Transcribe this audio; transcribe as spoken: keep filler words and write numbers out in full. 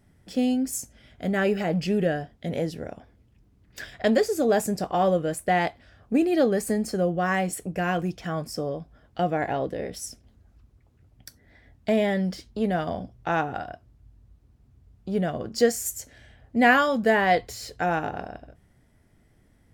kings, and now you had Judah and Israel. And this is a lesson to all of us that we need to listen to the wise, godly counsel of our elders. And, you know, uh, you know, just now that uh,